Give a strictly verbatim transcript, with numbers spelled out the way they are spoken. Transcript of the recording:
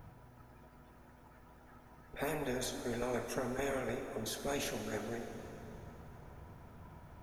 Pandas rely primarily on spatial memory.